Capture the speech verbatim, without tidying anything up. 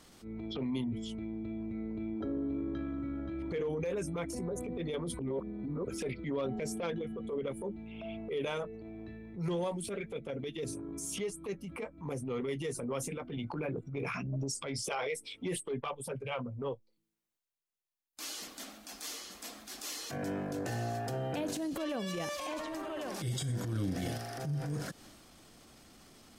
son niños. Pero una de las máximas que teníamos con uno, Sergio Iván Castaño, el fotógrafo, era: no vamos a retratar belleza, sí estética, más no belleza, no hacer la película de los grandes paisajes y después vamos al drama, no. Hecho en Colombia. Hecho en Colombia. Hecho en Colombia.